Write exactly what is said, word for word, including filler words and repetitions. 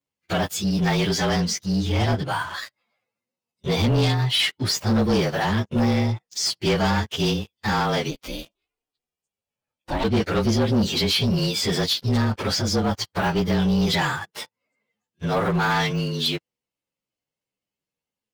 prací na jeruzalémských hradbách. Nehemiáš ustanovuje vrátné, zpěváky a levity. V podobě provizorních řešení se začíná prosazovat pravidelný řád. Normální život.